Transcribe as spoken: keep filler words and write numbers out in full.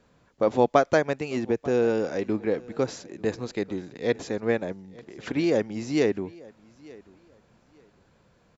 But for part-time I think it's better I do Grab because there's no schedule as and when I'm free, I'm easy, I do.